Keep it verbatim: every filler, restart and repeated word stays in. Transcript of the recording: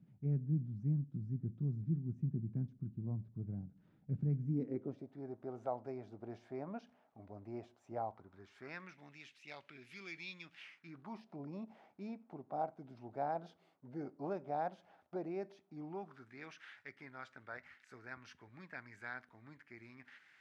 é de duzentos e catorze vírgula cinco habitantes por quilómetro quadrado. A freguesia é constituída pelas aldeias do Brasfemes, um bom dia especial para Brasfemes, bom dia especial para Vileirinho e Bustelim, e por parte dos lugares de Lagares, Paredes e Lobo de Deus, a quem nós também saudamos com muita amizade, com muito carinho.